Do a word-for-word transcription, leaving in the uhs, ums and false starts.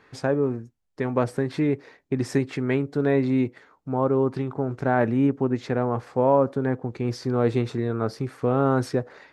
sabe? Eu tenho bastante aquele sentimento, né, de uma hora ou outra encontrar ali, poder tirar uma foto, né, com quem ensinou a gente ali na nossa infância.